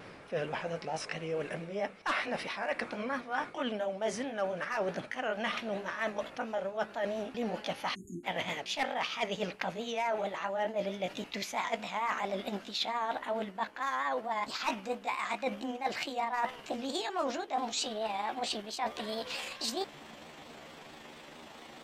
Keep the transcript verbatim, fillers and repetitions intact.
في الوحدات العسكرية والأمنية. احنا في حركة النهضة قلنا وما زلنا ونعاود نكرر نحن مع مؤتمر وطني لمكافحة الإرهاب. شرح هذه القضية والعوامل التي تساعدها على الانتشار أو البقاء، ويحدد عدد من الخيارات اللي هي موجودة مش مش بشرط جديد.